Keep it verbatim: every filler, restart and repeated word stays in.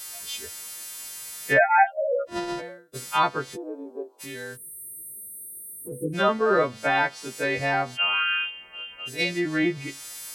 Yeah, an opportunity this year. With the number of backs that they have, is Andy Reid